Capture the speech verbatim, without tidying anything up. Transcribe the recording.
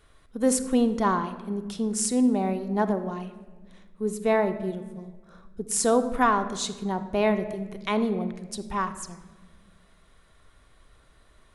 But this queen died, and the king soon married another wife, who was very beautiful, but so proud that she could not bear to think that anyone could surpass her.